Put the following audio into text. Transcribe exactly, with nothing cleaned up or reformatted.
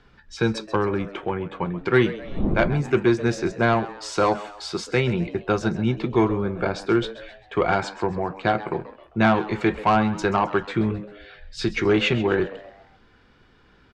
since early twenty twenty-three. That means the business is now self-sustaining. It doesn't need to go to investors to ask for more capital. Now, if it finds an opportune situation where it